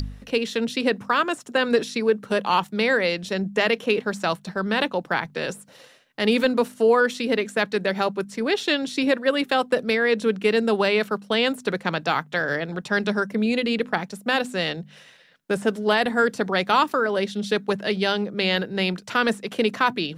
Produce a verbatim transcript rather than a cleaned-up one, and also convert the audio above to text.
She had promised them that she would put off marriage and dedicate herself to her medical practice. And even before she had accepted their help with tuition, she had really felt that marriage would get in the way of her plans to become a doctor and return to her community to practice medicine. This had led her to break off a relationship with a young man named Thomas Ikini-Kapi,